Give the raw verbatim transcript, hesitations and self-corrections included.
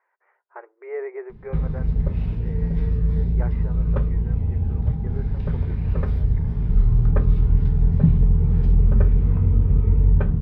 Hani bir yere gelip görmeden ee, yaşlanırsam yüzüm gibi duruma gelirsem çok üzülürüm.